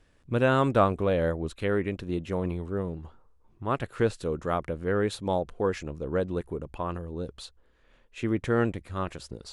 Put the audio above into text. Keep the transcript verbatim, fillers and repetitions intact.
Madame Danglars was carried into the adjoining room. Monte Cristo dropped a very small portion of the red liquid upon her lips. She returned to consciousness.